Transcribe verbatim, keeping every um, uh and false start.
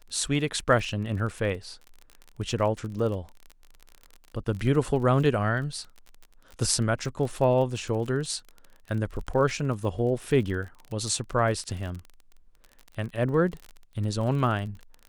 sweet expression in her face, which had altered little. But the beautiful rounded arms, the symmetrical fall of the shoulders, and the proportion of the whole figure was a surprise to him. And Edward, in his own mind,